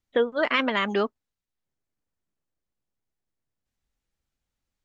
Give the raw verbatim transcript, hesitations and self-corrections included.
Sướng ai mà làm được.